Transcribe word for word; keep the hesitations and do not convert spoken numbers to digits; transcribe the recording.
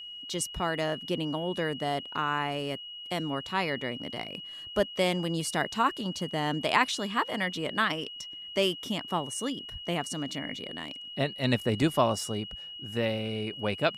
just part of getting older that I am more tired during the day. But then when you start talking to them, they actually have energy at night. They can't fall asleep. They have so much energy at night. And and if they do fall asleep, they wake up